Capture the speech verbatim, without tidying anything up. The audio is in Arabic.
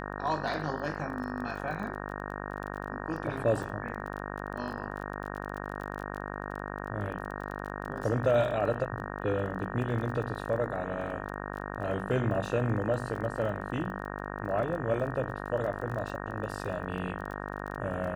اقعد اعيدها لغايه اما افهم من كتر احفظها. اه طب انت عادة بت- بتميل ان انت تتفرج على على الفيلم عشان ممثل مثلا فيه معين، ولا انت بتتفرج على الفيلم عشان بس يعني آه